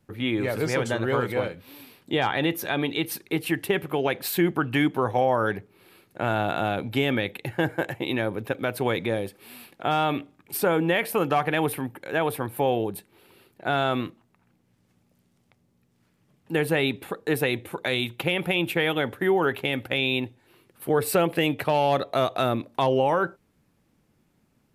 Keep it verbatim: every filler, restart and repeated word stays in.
review. Yeah, this we haven't looks done really the good. One. Yeah, and it's I mean it's it's your typical like super duper hard uh, uh, gimmick, you know, but th- that's the way it goes. Um, so next on the docket, that was from that was from Folds. Um, there's a there's a a campaign trailer and pre-order campaign for something called uh, um, Alark